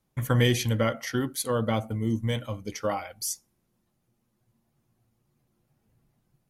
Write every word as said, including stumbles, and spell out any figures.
Information about troops or about the movement of the tribes.